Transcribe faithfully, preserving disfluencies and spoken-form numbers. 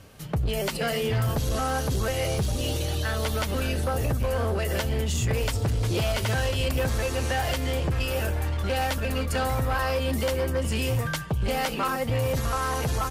Yeah, shorty don't fuck with me. I don't know who you fucking for with in the streets. Yeah, shorty in your finger belt in the ear. Yeah, really told why you did in the ear. Yeah, my did my